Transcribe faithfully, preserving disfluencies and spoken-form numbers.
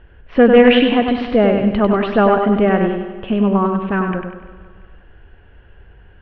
So there she had to stay until Marcella and Daddy came along and found her.